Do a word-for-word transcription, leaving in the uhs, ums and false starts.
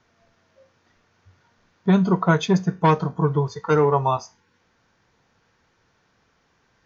Pentru că aceste patru producții care au rămas